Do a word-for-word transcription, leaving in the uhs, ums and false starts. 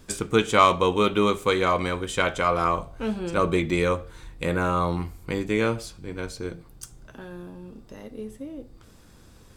Just to put y'all, but we'll do it for y'all, man. We'll shout y'all out. Mm-hmm. It's no big deal. And um, anything else? I think that's it. Um, that is it.